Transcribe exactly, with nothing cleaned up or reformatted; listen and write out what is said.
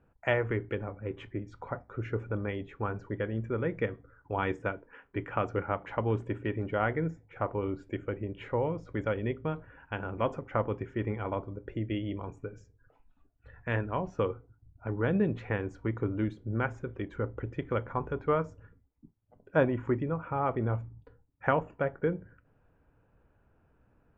every bit of H P is quite crucial for the mage once we get into the late game. Why is that? Because we have troubles defeating dragons, troubles defeating trolls with our Enigma, and lots of trouble defeating a lot of the PvE monsters. And also, a random chance we could lose massively to a particular counter to us, and if we did not have enough health back then,